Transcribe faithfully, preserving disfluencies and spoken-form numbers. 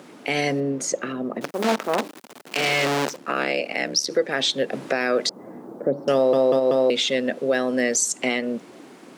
and um, I'm from Hong Kong, and I am super passionate about personal wellness and